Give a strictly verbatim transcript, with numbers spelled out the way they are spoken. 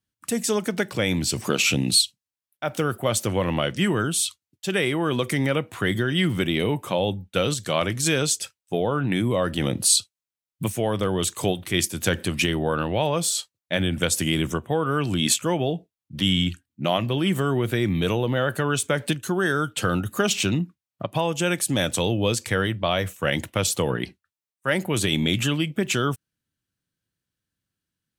takes a look at the claims of Christians. At the request of one of my viewers, today we're looking at a PragerU video called Does God Exist? Four New Arguments. Before there was cold case detective J. Warner Wallace and investigative reporter Lee Strobel, the non-believer with a middle America respected career turned Christian, apologetics mantle was carried by Frank Pastore. Frank was a major league pitcher